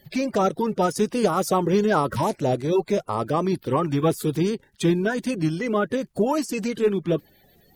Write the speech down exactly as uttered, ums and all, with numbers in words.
banking કારકુન પાસેથી આ સાંભળીને આઘાત લાગ્યો કે આગામી ત્રણ દિવસ સુધી ચેન્નઈથી દિલ્હી માટે કોઈ સીધી ટ્રેન ઉપલબ્ધ